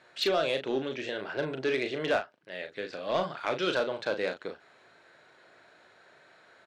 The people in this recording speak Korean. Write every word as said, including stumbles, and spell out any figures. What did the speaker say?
시황에 도움을 주시는 많은 분들이 계십니다. 네, 그래서 아주자동차대학교